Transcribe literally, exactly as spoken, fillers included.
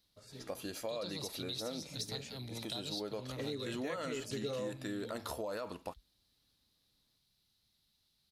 C'était FIFA, League of Legends. Qu'est-ce que j'ai joué d'autre? J'ai joué à un jeu qui était incroyable.